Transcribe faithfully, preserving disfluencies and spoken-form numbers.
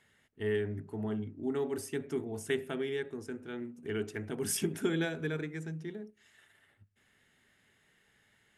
Eh, como el uno por ciento, como seis familias concentran el ochenta por ciento de la, de la riqueza en Chile.